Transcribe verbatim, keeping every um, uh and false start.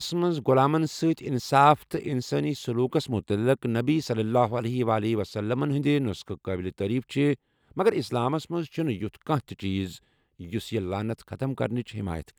یَس منٛز غۄلامن سۭتۍ اِنصاف تہٕ اِنسٲنی سلوٗکس مُتعلق نبی صلی اللہ علیہ وسلم ہٕنٛدِ نسخہٕ قٲبلِ تعریف چھِ، مگر اسلامس منٛز چھُنہٕ یُتھ کانٛہہ تہِ چیٖز یُس یہِ لعنت ختم کرنٕچ حمایت